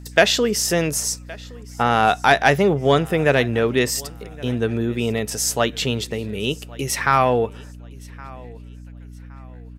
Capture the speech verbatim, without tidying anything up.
Especially since uh, I, I think one thing that I noticed in the movie, and it's a slight change they make, is how